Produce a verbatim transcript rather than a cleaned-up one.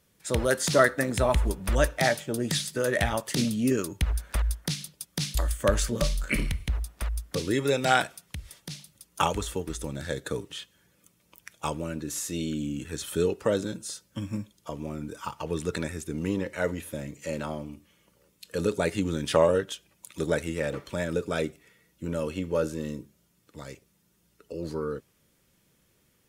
So let's start things off with what actually stood out to you. Our first look. Believe it or not, I was focused on the head coach. I wanted to see his field presence. Mm-hmm. I wanted. I was looking at his demeanor, everything, and um, it looked like he was in charge. It looked like he had a plan. It looked like, you know, he wasn't like over